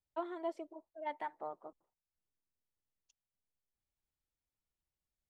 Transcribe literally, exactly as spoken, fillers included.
trabajando así por fuera tampoco.